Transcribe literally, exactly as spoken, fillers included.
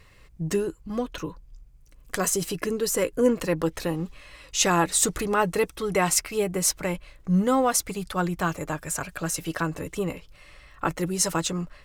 D. Motru, clasificându-se între bătrâni și ar suprima dreptul de a scrie despre noua spiritualitate dacă s-ar clasifica între tineri. Ar trebui să facem